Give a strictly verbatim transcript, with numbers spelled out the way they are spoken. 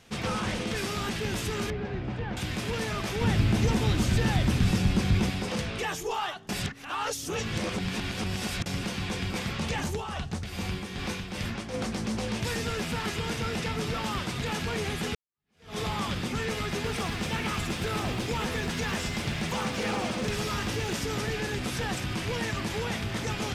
Guess what? I'll switch. Guess what? Pretty really fast, one thing's coming wrong. Everybody has to along. Pretty like the whistle, I got to do. What is this? Fuck you. People like you shouldn't even exist. Whatever, quit.